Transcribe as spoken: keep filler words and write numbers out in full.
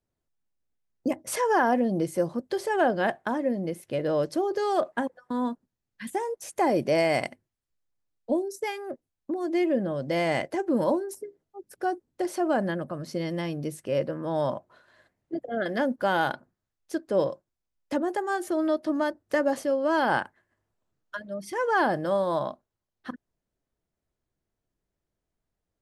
いや、シャワーあるんですよ。ホットシャワーがあるんですけど、ちょうど、あの、火山地帯で温泉も出るので、多分温泉を使ったシャワーなのかもしれないんですけれども、ただなんか、ちょっと、たまたまその泊まった場所は、あの、シャワーの、は